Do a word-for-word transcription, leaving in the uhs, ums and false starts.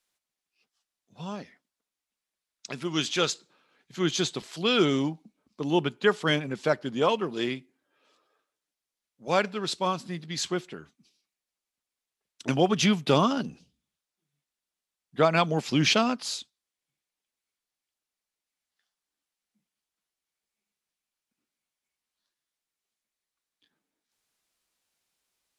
Why? If it was just if it was just a flu, but a little bit different and affected the elderly, why did the response need to be swifter? And what would you have done? Gotten out more flu shots?